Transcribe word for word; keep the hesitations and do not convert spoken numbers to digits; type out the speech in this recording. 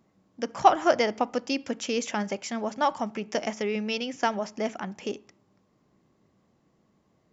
the court heard that the property purchase transaction was not completed as the remaining sum was left unpaid